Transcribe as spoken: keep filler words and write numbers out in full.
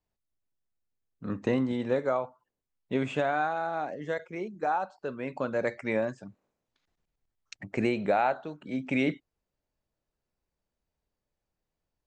Entendi, legal. Eu já, eu já criei gato também quando era criança. Criei gato e criei.